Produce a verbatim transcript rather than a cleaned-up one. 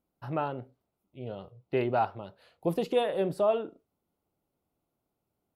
بهمن اینا دی بهمن گفتش که امسال